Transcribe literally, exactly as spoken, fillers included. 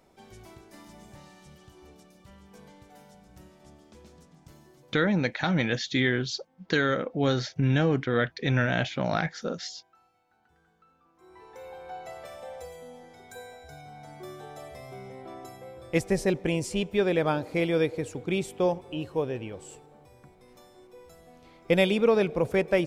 During the communist years, there was no direct international access. Este es el principio del Evangelio de Jesucristo, Hijo de Dios. En el libro del profeta